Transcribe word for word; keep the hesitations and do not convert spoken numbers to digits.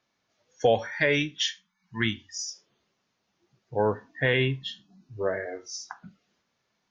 For H. Rees. For H. Res.